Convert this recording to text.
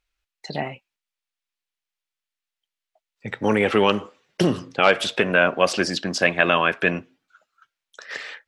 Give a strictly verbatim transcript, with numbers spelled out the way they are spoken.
today. Good morning, everyone. I've just been, uh, whilst Lizzie's been saying hello, I've been